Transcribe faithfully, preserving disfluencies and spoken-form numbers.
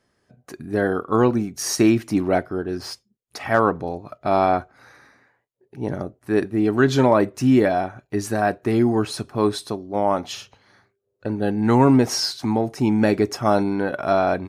their early safety record is terrible. Uh, you know, the the original idea is that they were supposed to launch an enormous multi-megaton uh,